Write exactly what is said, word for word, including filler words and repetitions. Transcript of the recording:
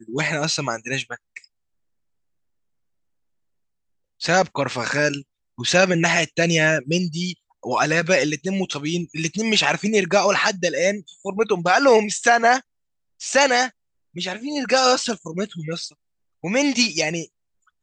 واحنا اصلا ما عندناش باك، بسبب كارفاخال، وبسبب الناحيه التانيه مندي وألابا الاتنين مصابين، الاتنين مش عارفين يرجعوا لحد الان في فورمتهم، بقالهم سنه سنه مش عارفين يرجعوا اصلا لفورمتهم يا اسطى. ومندي يعني